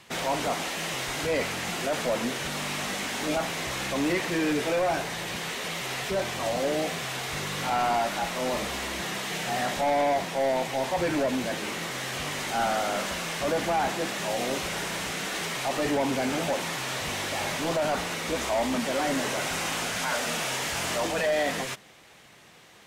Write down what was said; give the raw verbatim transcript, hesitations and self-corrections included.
พร้อมกับเมฆและฝนนี่ครับตรงนี้คือเขาเรียกว่าเชือกเขาตาดโทนแต่พอพอพอเข้าไปรวมกันเขาเรียกว่าเชือกเขาเอาไปรวมกันทั้งหมดนู่นนะครับเชือกเขามันจะไล่มาจากทางหนองพระแดง